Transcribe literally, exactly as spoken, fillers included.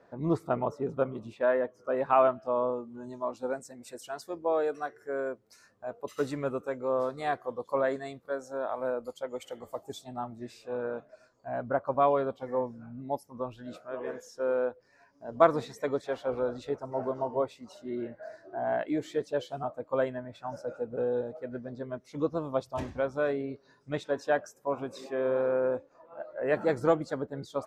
Mnóstwo emocji jest we mnie dzisiaj. Jak tutaj jechałem, to niemalże ręce mi się trzęsły, bo jednak podchodzimy do tego nie jako do kolejnej imprezy, ale do czegoś, czego faktycznie nam gdzieś brakowało i do czego mocno dążyliśmy, więc bardzo się z tego cieszę, że dzisiaj to mogłem ogłosić i, i już się cieszę na te kolejne miesiące, kiedy, kiedy będziemy przygotowywać tą imprezę i myśleć, jak stworzyć, jak, jak zrobić, aby te mistrzostwa